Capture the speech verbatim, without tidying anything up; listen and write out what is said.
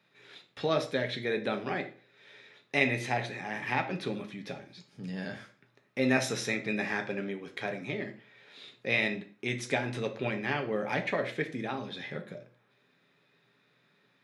plus to actually get it done right. And it's actually happened to him a few times. Yeah. And that's the same thing that happened to me with cutting hair. And it's gotten to the point now where I charge fifty dollars a haircut.